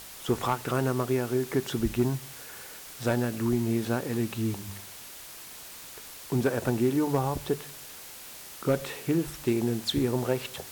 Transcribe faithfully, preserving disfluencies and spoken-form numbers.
So fragt Rainer Maria Rilke zu Beginn seiner Duineser Elegien. Unser Evangelium behauptet, Gott hilft denen zu ihrem Recht,